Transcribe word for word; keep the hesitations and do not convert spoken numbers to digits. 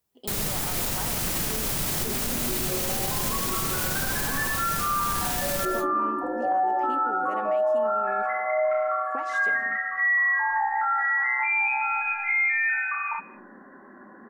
in our life. From the other people that are making you question.